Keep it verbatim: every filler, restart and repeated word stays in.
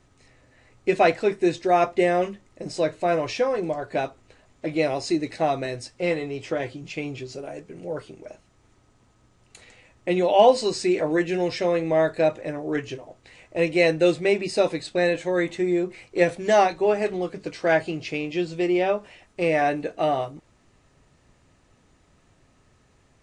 If I click this drop down and select Final Showing Markup, again, I'll see the comments and any tracking changes that I had been working with. And you'll also see Original Showing Markup and Original. And again, those may be self-explanatory to you. If not, go ahead and look at the Tracking Changes video and um,